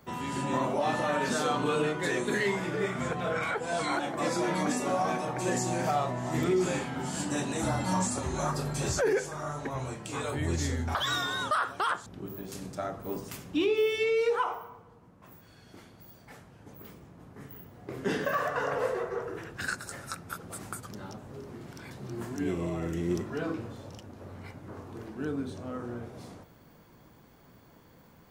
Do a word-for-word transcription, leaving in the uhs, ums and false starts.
With this and tacos. Yeehaw! Real artists. Realist. The realest artists.